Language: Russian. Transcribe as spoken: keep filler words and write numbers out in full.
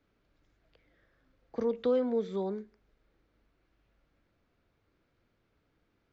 крутой музон